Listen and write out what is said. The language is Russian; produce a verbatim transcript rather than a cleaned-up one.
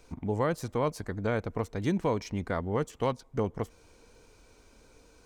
Бывают ситуации, когда это просто один-два ученика, а бывают ситуации, когда вот просто